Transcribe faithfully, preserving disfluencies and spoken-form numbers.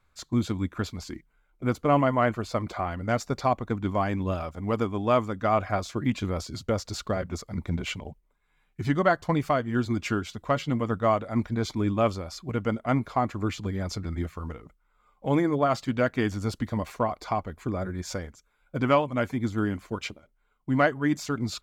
exclusively Christmassy, but it's been on my mind for some time, and that's the topic of divine love and whether the love that God has for each of us is best described as unconditional. If you go back twenty-five years in the church, the question of whether God unconditionally loves us would have been uncontroversially answered in the affirmative. Only in the last two decades has this become a fraught topic for Latter-day Saints, a development I think is very unfortunate. We might read certain